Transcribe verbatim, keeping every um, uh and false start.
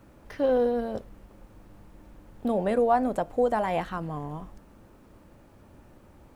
คือหนูไม่รู้ว่าหนูจะพูดอะไรอะค่ะหมอ